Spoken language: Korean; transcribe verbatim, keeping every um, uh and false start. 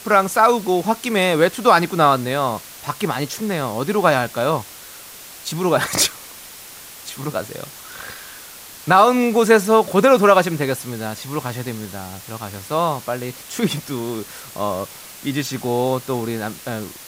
와이프랑 싸우고 홧김에 외투도 안 입고 나왔네요. 밖이 많이 춥네요. 어디로 가야 할까요? 집으로 가야죠. 집으로 가세요. 나온 곳에서 그대로 돌아가시면 되겠습니다. 집으로 가셔야 됩니다. 들어가셔서 빨리 추위도 어, 잊으시고 또 우리 남, 에,